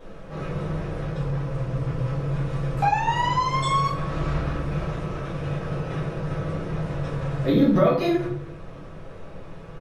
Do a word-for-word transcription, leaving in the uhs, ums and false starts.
Are you broken?